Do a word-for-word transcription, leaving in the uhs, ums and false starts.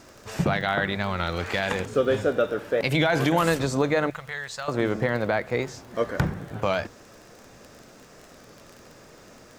Like, I already know when I look at it. So they said that they're fake. If you guys do want to just look at them, compare yourselves, we have a pair in the back case. Okay. But